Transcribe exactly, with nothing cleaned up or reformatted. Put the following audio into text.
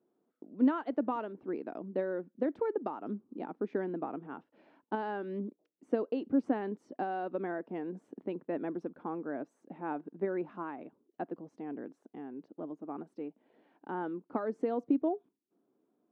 not at the bottom three, though. They're they're toward the bottom. Yeah, for sure in the bottom half. Um, so eight percent of Americans think that members of Congress have very high ethical standards and levels of honesty. Um, cars salespeople,